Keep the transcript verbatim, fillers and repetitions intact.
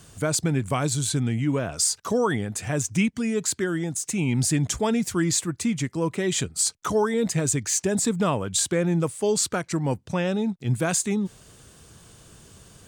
Investment advisors in the U S, Corient has deeply experienced teams in twenty-three strategic locations. Corient has extensive knowledge spanning the full spectrum of planning, investing,